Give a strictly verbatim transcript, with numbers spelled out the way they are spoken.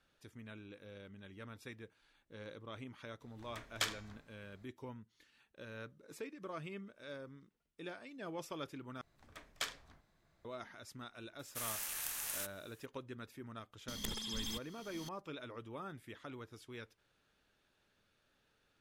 من من اليمن. سيد إبراهيم حياكم الله، أهلا بكم. سيد إبراهيم، إلى أين وصلت المناقشة أسماء الأسرى التي قدمت في مناقشات السويد، ولماذا يماطل العدوان في حل وتسوية